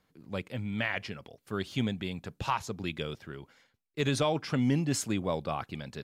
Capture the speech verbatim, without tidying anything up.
like imaginable for a human being to possibly go through. It is all tremendously well documented.